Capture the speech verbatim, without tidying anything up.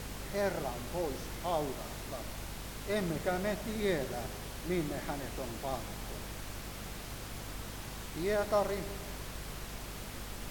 Herran pois haudasta, emmekä me tiedä, minne hänet on pantu. Pietari